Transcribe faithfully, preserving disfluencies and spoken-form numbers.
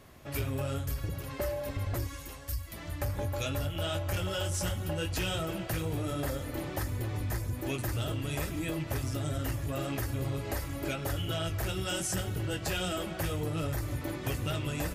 كوا وكلنا كلا سند جام كوا ورتام يوم فزان فام كوا كلنا كلا سند جام كوا ورتام